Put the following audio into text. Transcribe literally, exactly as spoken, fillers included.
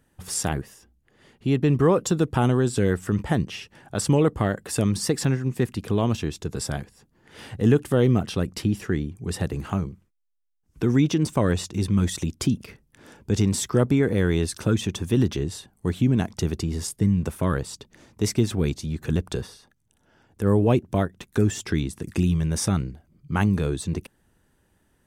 south. He had been brought to the Pana Reserve from Pench, a smaller park some six hundred fifty kilometres to the south. It looked very much like T three was heading home. The region's forest is mostly teak, but in scrubbier areas closer to villages, where human activity has thinned the forest, this gives way to eucalyptus. There are white-barked ghost trees that gleam in the sun, mangoes and